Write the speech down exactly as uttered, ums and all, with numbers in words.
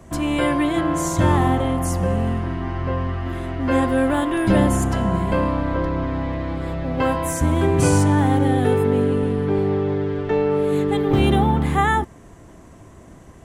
Dear inside, it's me. Never underestimate what's inside of me. And we don't have